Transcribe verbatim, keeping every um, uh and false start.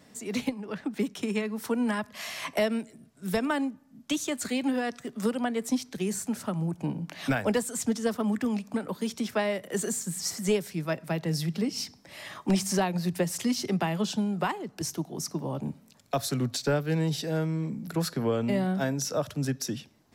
ihr den Weg hierher gefunden habt. Ähm, wenn man dich jetzt reden hört, würde man jetzt nicht Dresden vermuten. Nein. Und das ist, mit dieser Vermutung liegt man auch richtig, weil es ist sehr viel weiter südlich, um nicht zu sagen südwestlich, im Bayerischen Wald bist du groß geworden. Absolut, da bin ich ähm, groß geworden, ja. eins Komma achtundsiebzig.